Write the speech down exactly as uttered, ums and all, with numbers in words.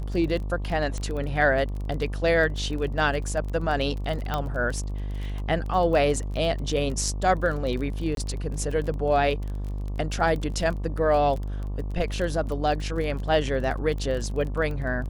pleaded for Kenneth to inherit and declared she would not accept the money and Elmhurst, and always Aunt Jane stubbornly refused to consider the boy and tried to tempt the girl with pictures of the luxury and pleasure that riches would bring her.